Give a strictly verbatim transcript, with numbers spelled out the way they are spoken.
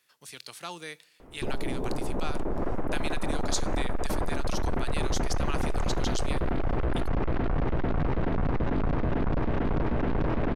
un cierto fraude y él no ha querido participar. También ha tenido ocasión de defender a otros compañeros que estaban haciendo las cosas bien.